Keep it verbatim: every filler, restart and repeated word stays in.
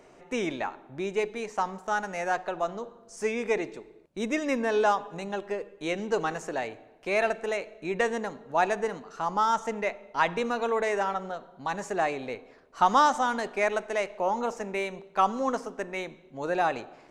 എത്തിയില്ല. B J P സംസ്ഥാന നേതാക്കൾ വന്നു സ്വീകരിച്ചു. ഇതിൽ നിന്നെല്ലാം നിങ്ങൾക്ക് എന്ത് മനസ്സിലായി? കേരളത്തിലെ ഇടതിനും വലതിനും ഹമാസിൻ്റെ അടിമകളുടേതാണെന്ന് മനസ്സിലായില്ലേ? ഹമാസാണ് കേരളത്തിലെ കോൺഗ്രസിൻ്റെയും കമ്മ്യൂണിസത്തിൻ്റെയും മുതലാളി.